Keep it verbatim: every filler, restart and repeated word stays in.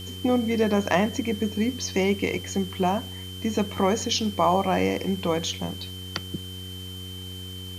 ist nun wieder das einzige betriebsfähige Exemplar dieser preußischen Baureihe in Deutschland.